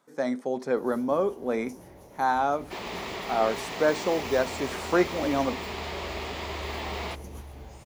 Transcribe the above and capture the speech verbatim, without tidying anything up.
Thankful to remotely have our special guests who's frequently on the